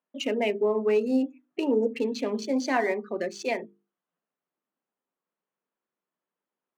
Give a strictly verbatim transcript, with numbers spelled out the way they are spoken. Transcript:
全美国唯一并无贫穷线下人口的县。